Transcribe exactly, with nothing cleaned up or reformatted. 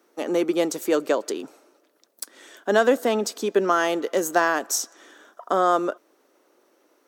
and they begin to feel guilty. Another thing to keep in mind is that um,